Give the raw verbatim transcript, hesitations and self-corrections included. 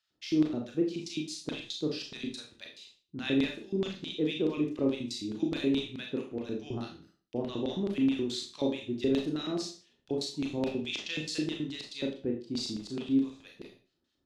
Šilka dvetisíctristoštyridsaťpäť. Najviac úmrtí evidovali v provincii Hubei v metropole Wuhan. Ponovom vírus COVID devätnásť postihol vyše sedemdesiatpäť tisíc ľudí vo svete.